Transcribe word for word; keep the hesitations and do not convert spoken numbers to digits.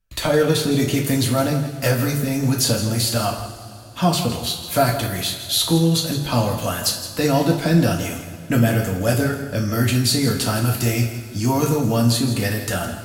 Tirelessly to keep things running, everything would suddenly stop. Hospitals, factories, schools, and power plants, they all depend on you. No matter the weather, emergency, or time of day, you're the ones who get it done.